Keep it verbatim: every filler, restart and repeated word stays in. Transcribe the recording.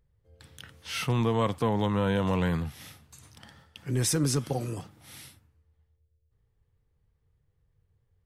שום דבר טוב לא מאיים עלינו. אני אעשה מזה פורמו.